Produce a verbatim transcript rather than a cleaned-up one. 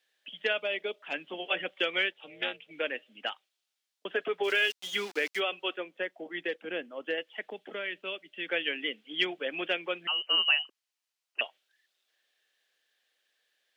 비자 발급 간소화 협정을 전면 중단했습니다. 호세프 보렐 이유 외교안보 정책 고위 대표는 어제 체코 프라하에서 이틀간 열린 이유 외무장관 회의에서